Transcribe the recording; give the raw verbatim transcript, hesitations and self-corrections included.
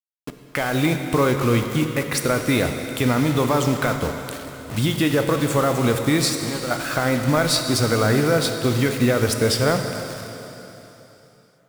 Καλή προεκλογική εκστρατεία και να μην το βάζουν κάτω. Βγήκε για πρώτη φορά βουλευτής στην έδρα Χάιντμαρς της Αδελαΐδας το δύο χιλιάδες τέσσερα